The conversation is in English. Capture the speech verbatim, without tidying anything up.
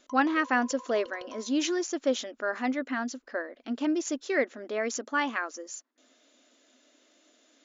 One half ounce of flavoring is usually sufficient for one hundred pounds of curd and can be secured from dairy supply houses.